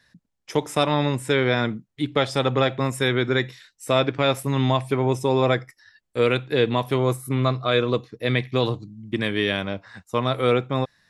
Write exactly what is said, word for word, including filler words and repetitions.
Çok sarmamın sebebi, yani ilk başlarda bırakmanın sebebi, direkt Sadi Payaslı'nın mafya babası olarak öğret e, mafya babasından ayrılıp emekli olup bir nevi yani. Sonra öğretmen olarak